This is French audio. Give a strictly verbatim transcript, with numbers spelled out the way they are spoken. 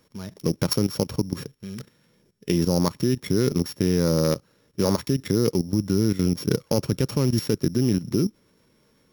Ouais. Donc personne sans trop bouffer. Mmh. Et ils ont remarqué que, donc c'était, euh, ils ont remarqué que au bout de, je ne sais, entre quatre-vingt-dix-sept et deux mille deux,